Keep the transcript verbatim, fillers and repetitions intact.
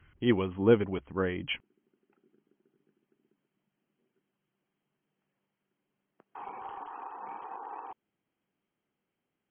He was livid with rage.